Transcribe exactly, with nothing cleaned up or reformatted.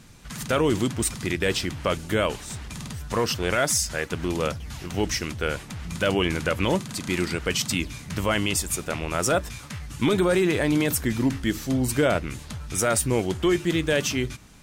Второй выпуск передачи «Пакгаус». В прошлый раз, а это было, в общем-то, довольно давно, теперь уже почти два месяца тому назад, мы говорили о немецкой группе Fool's Garden. За основу той передачи